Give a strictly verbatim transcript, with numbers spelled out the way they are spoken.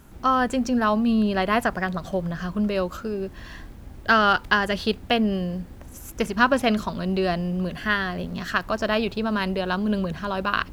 เออจริงๆแล้วมีรายได้จากประกันสังคมนะคะคุณเบลคือเอ่ออาจจะคิดเป็น เจ็ดสิบห้าเปอร์เซ็นต์ ของเงินเดือน หนึ่งหมื่นห้าพัน อะไรอย่างเงี้ยค่ะก็จะได้อยู่ที่ประมาณเดือนละ หนึ่งพันห้าร้อย บาท